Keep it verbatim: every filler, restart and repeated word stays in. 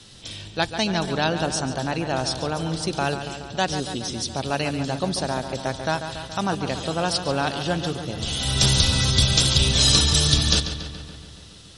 L'acte inaugural del centenari de l'Escola Municipal d'Arts i Oficis. Parlarem de com serà aquest acte amb el director de l'escola, Joan Jorquer.